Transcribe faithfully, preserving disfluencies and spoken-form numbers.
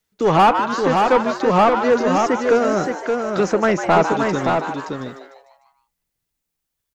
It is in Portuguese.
Muito rápido, muito rápido, muito rápido, e às vezes você cansa, cansa mais rápido, mais rápido também.